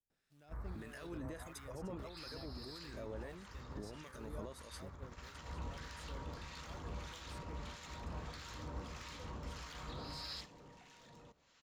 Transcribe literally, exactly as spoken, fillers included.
من اول الدقيقه خمسة هم من اول ما جابوا الجول الاولاني وهم كانوا خلاص اصلا.